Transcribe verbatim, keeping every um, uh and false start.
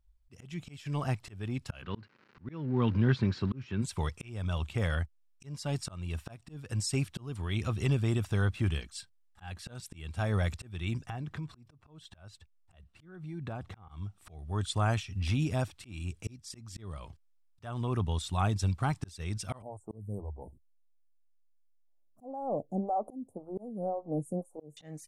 The educational activity titled Real-World Nursing Solutions for A M L Care, Insights on the Effective and Safe Delivery of Innovative Therapeutics. Access the entire activity and complete the post-test at peerreview.com forward slash GFT eight sixty. Downloadable slides and practice aids are also available. Hello, and welcome to Real World Nursing Solutions